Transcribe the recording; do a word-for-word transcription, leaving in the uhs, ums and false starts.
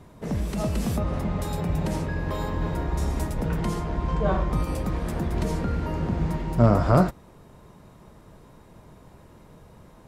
Ага.